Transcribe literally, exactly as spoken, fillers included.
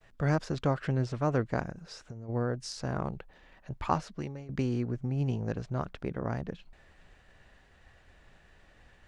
Perhaps his doctrine is of other guise than the words sound, and possibly may be with meaning that is not to be derided.